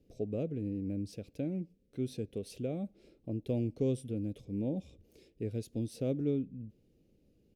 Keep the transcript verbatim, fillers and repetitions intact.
probable et même certain que cet os-là, en tant qu'os d'un être mort, est responsable